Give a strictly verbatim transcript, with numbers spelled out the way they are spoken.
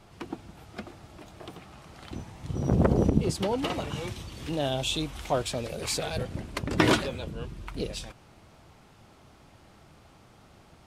Hey, small mama. No, she parks on the other side. You have enough room? Yes.